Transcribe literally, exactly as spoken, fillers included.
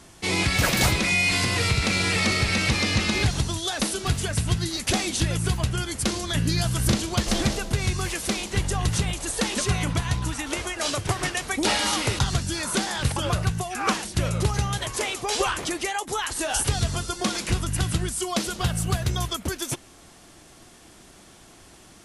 Nevertheless, in my dress for the occasion, it's over thirty-two and he has a situation. Hit the beam, move your feet, they don't change the station. You're fucking back cause you're leaving on a permanent vacation. I'm a disaster, a microphone master. Put on the tape or rock your ghetto blaster. Stand up at the morning cause the times are resource about sweating all the bitches.